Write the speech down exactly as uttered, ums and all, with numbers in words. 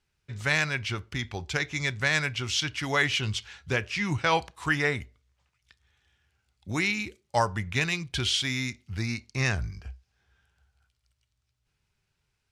advantage of people, taking advantage of situations that you help create. We are beginning to see the end